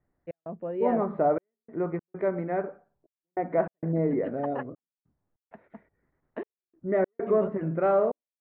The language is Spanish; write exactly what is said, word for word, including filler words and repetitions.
No podía... Vos no sabés lo que fue caminar una casa y media, nada más. Me había concentrado